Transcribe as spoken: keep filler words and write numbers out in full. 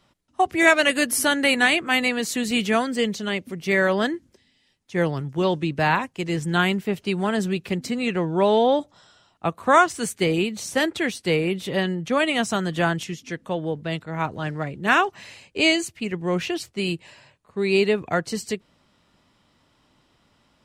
Hope you're having a good Sunday night. My name is Susie Jones, in tonight for Geraldine. Geraldine will be back. It is nine fifty-one as we continue to roll across the stage, center stage, and joining us on the John Schuster Coldwell Banker Hotline right now is Peter Brocious, the creative artistic